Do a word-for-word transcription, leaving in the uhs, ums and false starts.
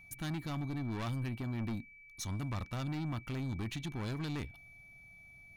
സ്ഥാനി കാമുകനെ വിവാഹം കഴിക്കാൻ വേണ്ടി സ്വന്തം ഭർത്താവിനെയും മക്കളെയും ഉപേക്ഷിച്ചു പോയവളല്ലേ?